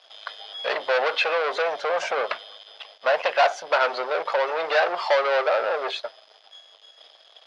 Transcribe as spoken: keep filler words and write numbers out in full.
ای بابا چرا اوضاع اینطور شد؟ من که قصد به هم زدن کانون گرم خانواده رو نداشتم.